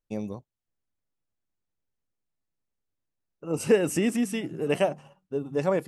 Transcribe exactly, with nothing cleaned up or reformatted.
entiendo. O sea, sí, sí, sí. Deja, de- déjame